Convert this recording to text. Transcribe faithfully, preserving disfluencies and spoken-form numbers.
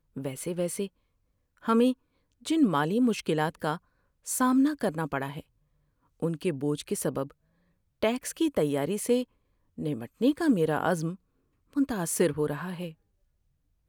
ویسے ویسے ہمیں جن مالی مشکلات کا سامنا کرنا پڑا ہے ان کے بوجھ کے سبب ٹیکس کی تیاری سے نمٹنے کا میرا عزم متاثر ہو رہا ہے۔